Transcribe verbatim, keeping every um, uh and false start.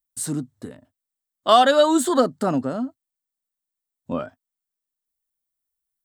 するって、あれは嘘だったのか？おい、